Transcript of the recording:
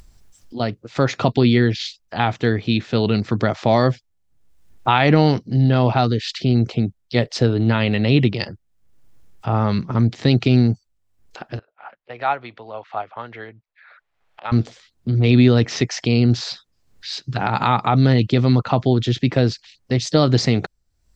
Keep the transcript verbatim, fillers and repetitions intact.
like the first couple of years after he filled in for Brett Favre, I don't know how this team can get to the nine and eight again. Um, I'm thinking they got to be below five hundred. I'm maybe like six games. I, I'm going to give them a couple just because they still have the same